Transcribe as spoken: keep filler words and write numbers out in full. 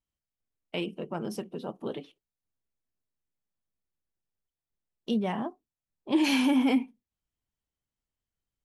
Ahí fue cuando se empezó a pudrir. Y ya.